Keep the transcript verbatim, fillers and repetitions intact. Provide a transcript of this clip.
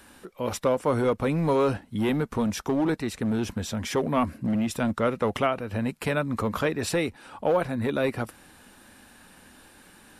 Og stoffer hører på ingen måde hjemme på en skole. Det skal mødes med sanktioner. Ministeren gør det dog klart, at han ikke kender den konkrete sag, og at han heller ikke har